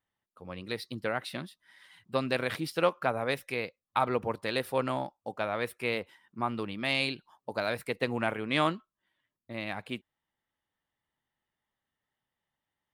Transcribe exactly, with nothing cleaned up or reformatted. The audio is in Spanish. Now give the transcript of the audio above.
como en inglés, interactions, donde registro cada vez que hablo por teléfono o cada vez que mando un email o cada vez que tengo una reunión. Eh, aquí